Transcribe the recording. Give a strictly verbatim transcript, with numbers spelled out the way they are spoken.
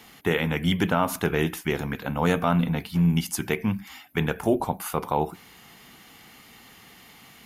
Der Energiebedarf der Welt wäre mit erneuerbaren Energien nicht zu decken, wenn der Pro-Kopf-Verbrauch